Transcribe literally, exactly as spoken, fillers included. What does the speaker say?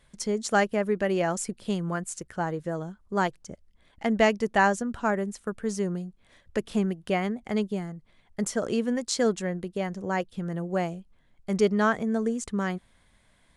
Like everybody else who came once to Cloudy Villa, liked it, and begged a thousand pardons for presuming, but came again and again, until even the children began to like him in a way, and did not in the least mind.